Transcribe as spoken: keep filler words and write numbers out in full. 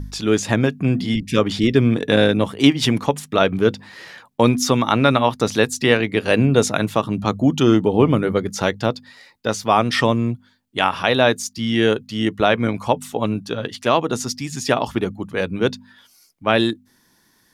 Lewis Hamilton, die, glaube ich, jedem äh, noch ewig im Kopf bleiben wird. Und zum anderen auch das letztjährige Rennen, das einfach ein paar gute Überholmanöver gezeigt hat. Das waren schon ja, Highlights, die, die bleiben im Kopf. Und äh, ich glaube, dass es dieses Jahr auch wieder gut werden wird, weil